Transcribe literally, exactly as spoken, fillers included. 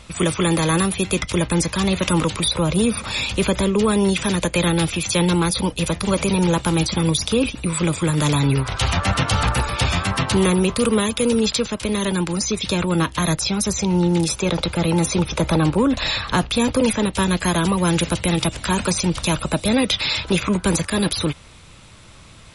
volavolan-dalàna amin'ny fitetim-polam-panjakana efatra amby roapolo sy roa arivo efa talohan'ny fanatanterana ny fifidianana matso efa tonga teny amin'ny lampamaitso Nanosikely io volavolan-dalàna io. Nanome toromarika ny ministra fampianarana ambony sy fikarohana ara-tsiansa sy ny ministera toe-karena sy ny fitantanam-bola ampianto ny fanapahana karama ho an'ireo mpampianatra mpikaroka sy ny mpikaroka mpampianatra ny filoham-panjakana mpisolo